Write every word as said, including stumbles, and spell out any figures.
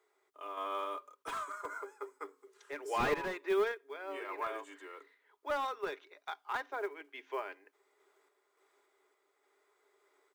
Uh, and why so, did I do it? Well, yeah, you why know, did you do it? Well, look, I, I thought it would be fun.